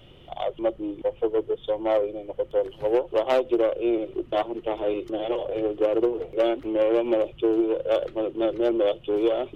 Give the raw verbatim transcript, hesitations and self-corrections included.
caasimad wafaqada Soomaaliya inay noqoto qabo waxaa jira in u baahan tahay meelo ay gaardo meelo madaxtooyo meel madaxtooyo ah